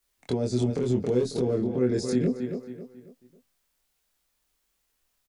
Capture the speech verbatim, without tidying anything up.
¿Tú haces un presupuesto o algo por el estilo?